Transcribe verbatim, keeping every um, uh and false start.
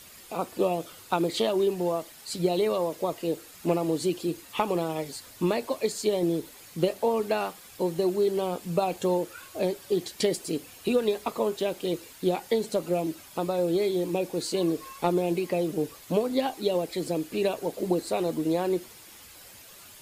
akiwa ameshare wimbo wa Sijalewa wa kwake mwanamuziki Harmonize. Michael Essien, the order of the winner battle uh, it tested. Hiyo ni account yake ya Instagram ambayo yeye Michael Essien ameandika hivyo. Moja ya wacheza mpira wakubwa sana duniani